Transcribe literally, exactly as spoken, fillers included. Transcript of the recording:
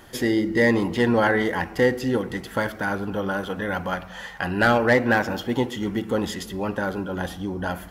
say then in January at thirty or thirty-five thousand dollars or thereabout, and now right now as I'm speaking to you, Bitcoin is sixty-one thousand dollars, you would have